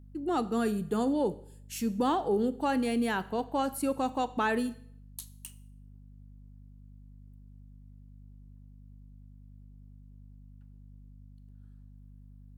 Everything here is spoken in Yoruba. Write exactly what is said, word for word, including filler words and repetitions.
gbọ̀ngàn ìdánwò ṣùgbọ́n òun kọ́ ni ẹni àkọ́kọ́ tí ó kọ́kọ́ parí.